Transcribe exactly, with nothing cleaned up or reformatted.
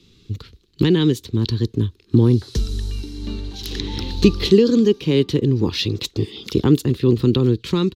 Mein Name ist Martha Rittner. Moin. Die klirrende Kälte in Washington. Die Amtseinführung von Donald Trump